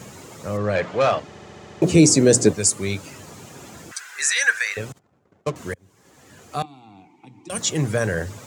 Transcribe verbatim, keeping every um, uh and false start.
All right, well, in case you missed it this week, is innovative book written. Um, a Dutch inventor